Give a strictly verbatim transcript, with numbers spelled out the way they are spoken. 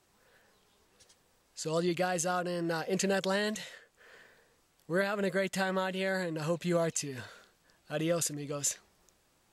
So all you guys out in uh, internet land, we're having a great time out here, and I hope you are too. Adios, amigos.